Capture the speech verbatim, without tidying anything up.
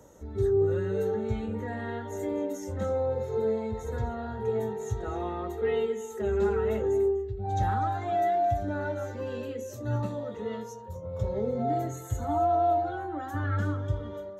Swirling dancing snowflakes against dark gray skies, giant fluffy snowdrifts, cold mists all around,